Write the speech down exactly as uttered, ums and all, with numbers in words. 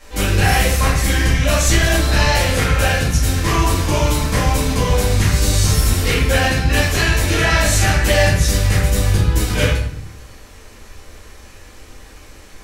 Beleid maakt u als je mij bent. Boem, boem, boem, boem. Ik ben net een kruisraket.